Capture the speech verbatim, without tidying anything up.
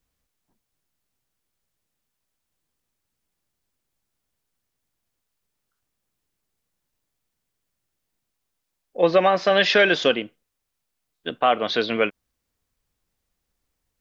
O zaman sana şöyle sorayım. Pardon, sözünü böldüm.